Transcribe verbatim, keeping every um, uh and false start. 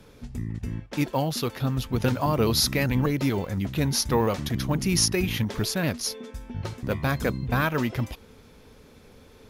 It also comes with an auto-scanning radio and you can store up to twenty station presets. The backup battery comp